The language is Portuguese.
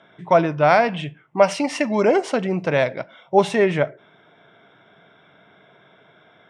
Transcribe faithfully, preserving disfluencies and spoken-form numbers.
de qualidade, mas sim segurança de entrega. Ou seja,